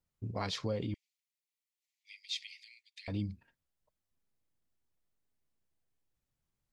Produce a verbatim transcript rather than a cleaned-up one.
وعشوائي ومش بيهتم بالتعليم.